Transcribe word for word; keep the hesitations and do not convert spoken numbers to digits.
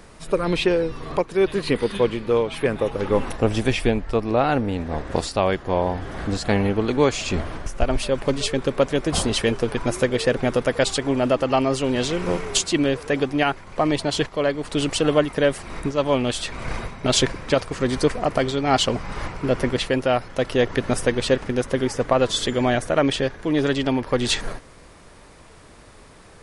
Staramy się patriotycznie podchodzić do święta tego. Prawdziwe święto dla armii, no, powstałej po uzyskaniu niepodległości. Staram się obchodzić święto patriotycznie. Święto piętnastego sierpnia to taka szczególna data dla nas żołnierzy, bo czcimy w tego dnia pamięć naszych kolegów, którzy przelewali krew za wolność naszych dziadków, rodziców, a także naszą. Dlatego święta takie jak piętnastego sierpnia, piętnastego listopada, trzeciego maja staramy się wspólnie z rodziną obchodzić.